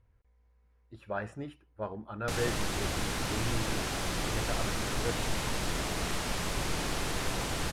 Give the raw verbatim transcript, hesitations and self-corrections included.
Ich weiß nicht, warum Annabel in ihrem Gremium ist. Ich hätte alles gelöscht.